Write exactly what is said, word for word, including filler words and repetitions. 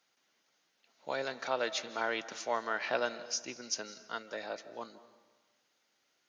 While in college he married the former Helen Stevenson and they had one